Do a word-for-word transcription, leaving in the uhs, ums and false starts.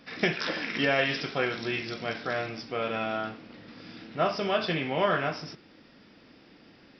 Yeah, I used to play with leagues with my friends, but uh, not so much anymore. Not so